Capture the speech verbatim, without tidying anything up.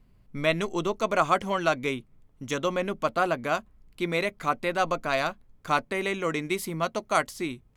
ਮੈਨੂੰ ਉਦੋਂ ਘਬਰਾਹਟ ਹੋਣ ਲੱਗ ਗਈ ਜਦੋਂ ਮੈਨੂੰ ਪਤਾ ਲੱਗਾ ਕਿ ਮੇਰੇ ਖਾਤੇ ਦਾ ਬਕਾਇਆ ਖਾਤੇ ਲਈ ਲੋੜੀਂਦੀ ਸੀਮਾ ਤੋਂ ਘੱਟ ਸੀ।